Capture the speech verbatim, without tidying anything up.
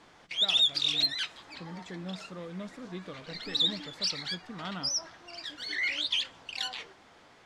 come, come dice il nostro, il nostro titolo, perché comunque è stata una settimana